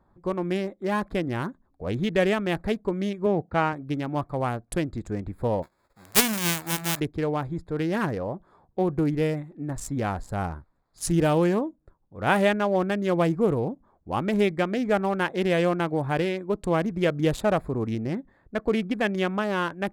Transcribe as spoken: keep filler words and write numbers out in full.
economy ya Kenya kwa ihinda rĩa mĩaka ikũmi gũka nginya mwaka wa twenty twenty-four. Thĩinĩ wa mwandĩkĩre wa history yayo, ũndũire na siasa. Cira ũyũ ũraheana wonania wa igũrũ wa mĩhĩnga mĩigana ũna ĩrĩa yonagwo harĩ gũtwarithia biacara bũrũri-inĩ na kũringithania maya na